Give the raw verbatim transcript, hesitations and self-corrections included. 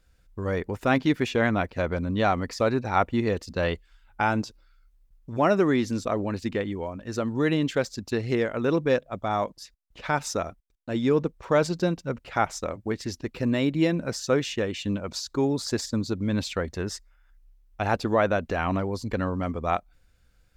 Right. Well, thank you for sharing that, Kevin. And yeah, I'm excited to have you here today. And one of the reasons I wanted to get you on is I'm really interested to hear a little bit about CASA. Now, you're the president of CASA, which is the Canadian Association of School Systems Administrators. I had to write that down. I wasn't going to remember that.